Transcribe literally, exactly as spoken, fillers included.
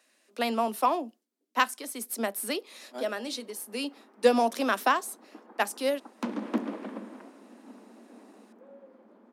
plein de monde font parce que c'est stigmatisé. Ouais. Puis à un moment donné, j'ai décidé de montrer ma face parce que